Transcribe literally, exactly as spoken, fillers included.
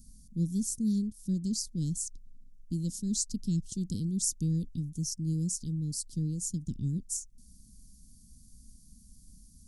Will this land furthest west be the first to capture the inner spirit of this newest and most curious of the arts?